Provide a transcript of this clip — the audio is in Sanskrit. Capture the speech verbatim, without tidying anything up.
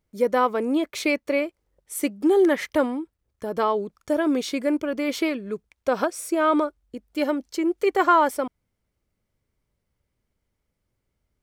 यदा वन्यक्षेत्रे सिग्नल् नष्टं तदा उत्तरमिशिगन्प्रदेशे लुप्तः स्याम इत्यहं चिन्तितः आसम्।